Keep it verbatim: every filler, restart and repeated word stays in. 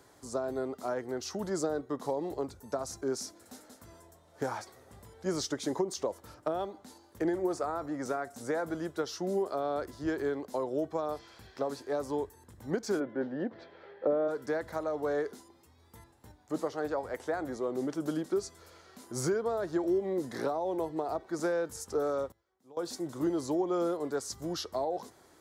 seinen eigenen Schuh designt bekommen und das ist ja dieses Stückchen Kunststoff. Ähm, in den U S A, wie gesagt, sehr beliebter Schuh, äh, hier in Europa glaube ich eher so mittelbeliebt. Äh, der Colorway wird wahrscheinlich auch erklären, wieso er nur mittelbeliebt ist. Silber, hier oben grau nochmal abgesetzt, äh, leuchtend grüne Sohle und der Swoosh auch.